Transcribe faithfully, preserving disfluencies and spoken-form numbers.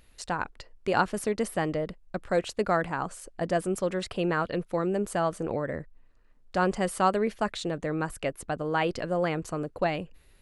stopped. The officer descended, approached the guardhouse. A dozen soldiers came out and formed themselves in order. Dantes saw the reflection of their muskets by the light of the lamps on the quay.